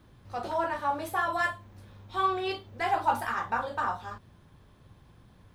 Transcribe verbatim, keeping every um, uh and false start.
ขอโทษนะคะไม่ทราบว่าห้องนี้ได้ทำความสะอาดบ้างหรือเปล่าคะ